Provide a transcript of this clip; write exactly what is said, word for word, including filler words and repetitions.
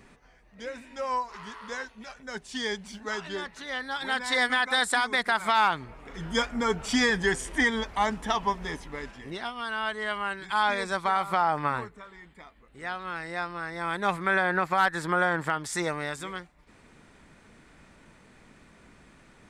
There's no, there's no, no change, Reggie. No change, no, no change. Not just a better farm. No change. You're still on top of this, Reggie. Yeah, man. Out there, man. Always a farm, man. Totally on top. Yeah, man. Yeah, man. Yeah, man. Enough me learn, enough artists me learn from same way, you see me?